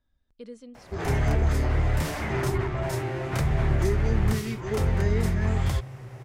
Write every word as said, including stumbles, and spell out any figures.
It is in